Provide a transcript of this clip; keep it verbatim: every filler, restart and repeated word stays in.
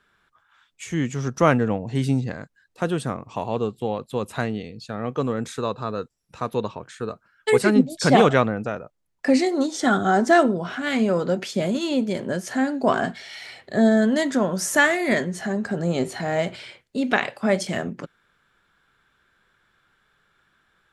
去就是赚这种黑心钱，他就想好好的做做餐饮，想让更多人吃到他的他做的好吃的。我相信肯定有这样的人在的。可是你想啊，在武汉有的便宜一点的餐馆，嗯、呃，那种三人餐可能也才一百块钱不。